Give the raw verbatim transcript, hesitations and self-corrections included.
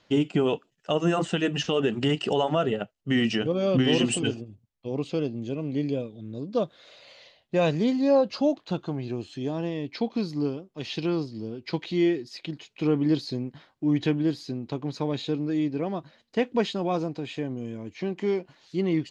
Geyik yo adını yanlış söylemiş olabilirim. Geyik olan var ya, büyücü. Yo yo, doğru Büyücümsü. söyledin. Doğru söyledin canım, Lilia onun adı da. Ya Lilia çok takım hero'su. Yani çok hızlı, aşırı hızlı. Çok iyi skill tutturabilirsin, uyutabilirsin. Takım savaşlarında iyidir ama tek başına bazen taşıyamıyor ya. Çünkü yine